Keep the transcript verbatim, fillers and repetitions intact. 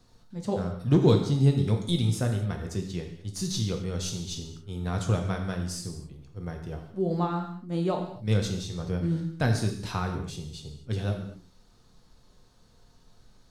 没错。如果今天你用一零三零买的这间，你自己有没有信心？你拿出来卖卖一四五零会卖掉？我吗？没有，没有信心嘛，对吧？嗯、但是他有信心，而且他